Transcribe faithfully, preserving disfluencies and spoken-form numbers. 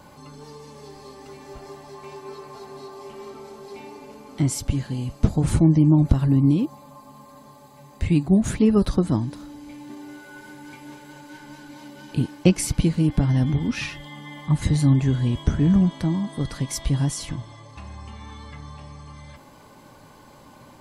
Inspirez profondément par le nez, puis gonflez votre ventre. Et expirez par la bouche en faisant durer plus longtemps votre expiration.